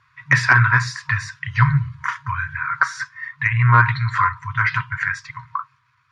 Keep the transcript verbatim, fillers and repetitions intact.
ist ein Rest des Jungfbollwerks, der ehemaligen Frankfurter Stadtbefestigung.